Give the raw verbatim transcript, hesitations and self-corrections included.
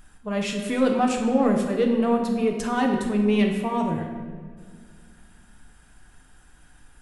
But I should feel it much more if I didn't know it to be a tie between me and Father.